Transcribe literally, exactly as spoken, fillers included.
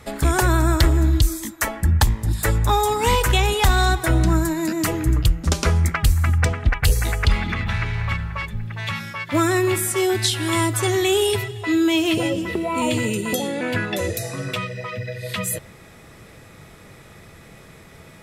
Tried to leave me. So